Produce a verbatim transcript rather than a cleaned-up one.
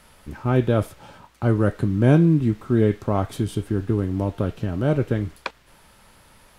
In high def, I recommend you create proxies if you're doing multicam editing.